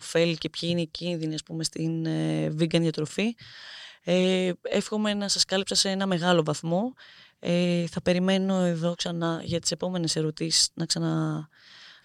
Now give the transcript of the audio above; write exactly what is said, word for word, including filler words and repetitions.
ωφέλη και ποιοι είναι οι κίνδυνοι, ας πούμε, στην ε, vegan διατροφή. Ε, εύχομαι να σας κάλυψα σε ένα μεγάλο βαθμό. Ε, θα περιμένω εδώ ξανά για τις επόμενες ερωτήσεις να ξανα